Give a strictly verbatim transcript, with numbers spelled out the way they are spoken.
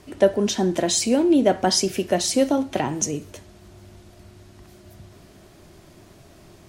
de concentració ni de pacificació del trànsit.